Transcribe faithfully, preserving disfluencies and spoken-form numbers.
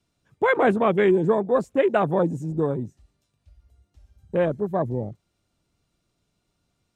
Põe mais uma vez, João. Gostei da voz desses dois. É, por favor.